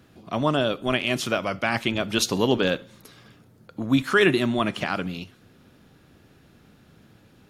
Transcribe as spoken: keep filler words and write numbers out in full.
I want to want to answer that by backing up just a little bit. We created M one Academy